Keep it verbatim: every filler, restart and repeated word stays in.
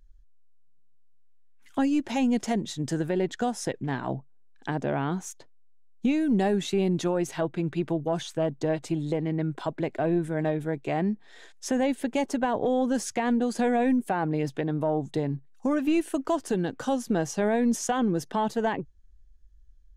"Are you paying attention to the village gossip now?" Ada asked. "You know she enjoys helping people wash their dirty linen in public over and over again, so they forget about all the scandals her own family has been involved in. Or have you forgotten that Cosmas, her own son, was part of that